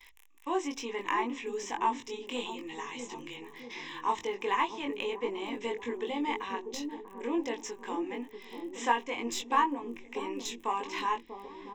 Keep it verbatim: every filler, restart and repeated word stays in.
positiven Einfluss auf die Gehirnleistungen. Auf der gleichen Ebene, wer Probleme hat, runterzukommen, sollte Entspannungssport hat,